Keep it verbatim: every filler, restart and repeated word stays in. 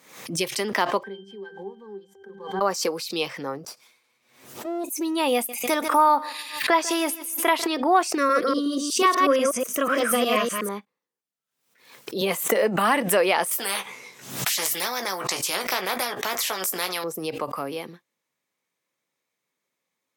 Dziewczynka pokręciła głową i spróbowała się uśmiechnąć. Nic mi nie jest, tylko w klasie jest strasznie głośno i światło jest trochę za jasne. Jest bardzo jasne, przyznała nauczycielka, nadal patrząc na nią z niepokojem.